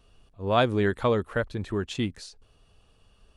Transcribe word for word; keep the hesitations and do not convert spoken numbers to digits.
A livelier color crept into her cheeks.